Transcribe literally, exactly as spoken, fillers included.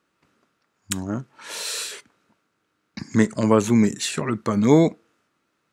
Voilà. Mais on va zoomer sur le panneau.